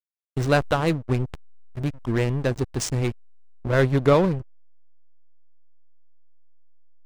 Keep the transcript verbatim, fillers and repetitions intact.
His left eye winked, and he grinned as if to say, "Where are you going?"